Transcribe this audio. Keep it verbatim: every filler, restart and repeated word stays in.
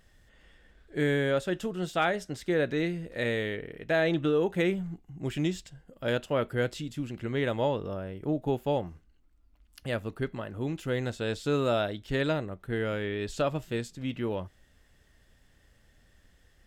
Øh, og så i to tusind og seksten sker der det, øh, der er egentlig blevet okay motionist, og jeg tror, jeg kører ti tusind kilometer om året og er i OK form. Jeg har fået købt mig en home trainer, så jeg sidder i kælderen og kører øh, Sufferfest videoer.